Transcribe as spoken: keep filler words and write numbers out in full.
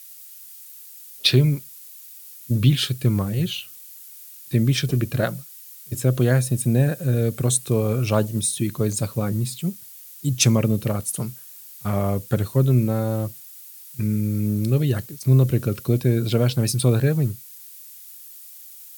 чим більше ти маєш, тим більше тобі треба. І це пояснюється не е, просто жадібністю, якоюсь захланністю і чи марнотратством, а переходом на м, новий якість. Ну, наприклад, коли ти живеш на вісімсот гривень,